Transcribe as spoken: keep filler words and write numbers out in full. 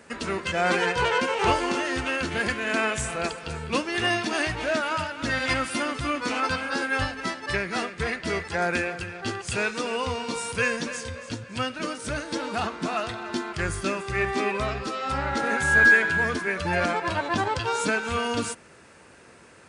Care lumine vede asta, lumine mai tare, eu sunt frucarea, că pentru care să nu stângi mândruță la par, că stau fietul la să te pot vedea, să nu